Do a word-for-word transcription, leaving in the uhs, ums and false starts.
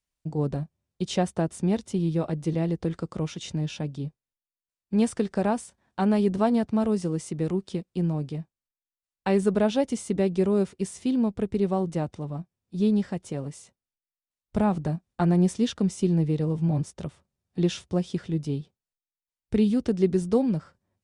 года, и часто от смерти ее отделяли только крошечные шаги. Несколько раз она едва не отморозила себе руки и ноги. А изображать из себя героев из фильма про перевал Дятлова ей не хотелось. Правда, она не слишком сильно верила в монстров, лишь в плохих людей. Приюты для бездомных